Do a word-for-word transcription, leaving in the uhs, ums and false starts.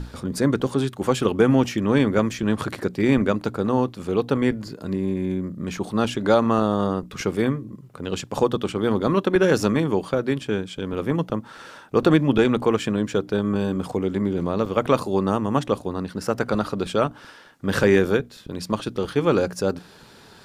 אנחנו נמצאים בתוך איזושהי תקופה של הרבה מאוד שינויים, גם שינויים חקיקתיים, גם תקנות, ולא תמיד אני משוכנע שגם התושבים, כנראה שפחות התושבים, וגם לא תמיד היזמים ועורכי הדין ש, שמלווים אותם, לא תמיד מודעים לכל השינויים שאתם מחוללים מלמעלה, ורק לאחרונה, ממש לאחרונה, נכנסה תקנה חדשה, מחייבת, אני אשמח שתרחיב עליה קצת,